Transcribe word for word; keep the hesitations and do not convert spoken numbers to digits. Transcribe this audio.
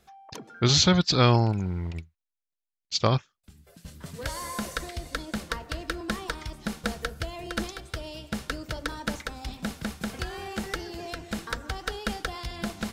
Does this have its own stuff?